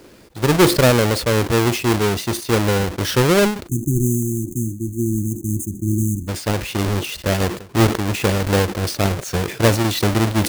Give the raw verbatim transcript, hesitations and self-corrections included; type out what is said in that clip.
С другой стороны, мы с вами получили систему эшелон, которая сообщения читает, не получая на это санкции, различные другие